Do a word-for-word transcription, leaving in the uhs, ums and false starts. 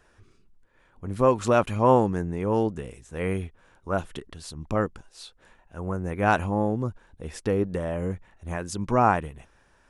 When folks left home in the old days, they left it to some purpose, and when they got home, they stayed there and had some pride in it.